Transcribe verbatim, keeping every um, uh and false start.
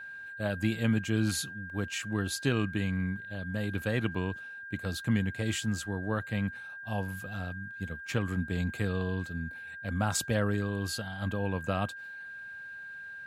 uh, the images which were still being uh, made available because communications were working of, um, you know, children being killed and uh, mass burials and all of that.